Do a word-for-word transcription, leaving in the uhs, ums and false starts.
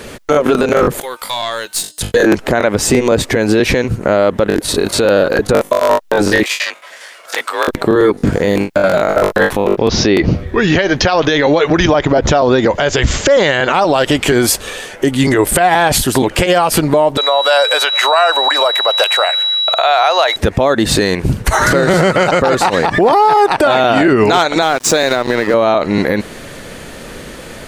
over to the Note four car. It's been kind of a seamless transition, uh, but it's it's a it's an organization. It's a great group, and uh, we'll see. Well, you head to Talladega. What what do you like about Talladega? As a fan, I like it because you can go fast. There's a little chaos involved and all that. As a driver, what do you like about that track? Uh, I like the party scene, personally. What the uh, you? Not not saying I'm going to go out and, and